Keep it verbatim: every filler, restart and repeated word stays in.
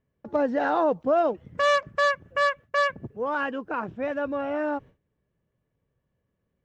Rapaziada, ó o pão. Porra, do café da manhã.